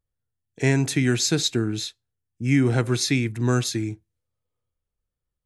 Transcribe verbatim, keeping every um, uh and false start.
and to your sisters you have received mercy.